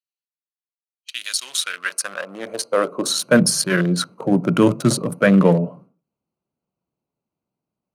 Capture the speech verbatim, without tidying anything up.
She has also written a new historical suspense series called The Daughters of Bengal.